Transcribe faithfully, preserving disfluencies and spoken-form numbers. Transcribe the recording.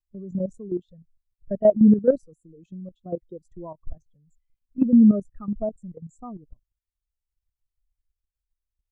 There was no solution, but that universal solution which life gives to all questions, even the most complex and insoluble.